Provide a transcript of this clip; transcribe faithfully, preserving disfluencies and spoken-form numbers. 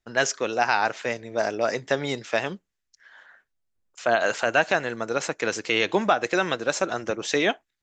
الناس كلها عارفاني بقى، اللي هو انت مين، فاهم. ف... فده كان المدرسة الكلاسيكية. جم بعد كده المدرسة الأندلسية.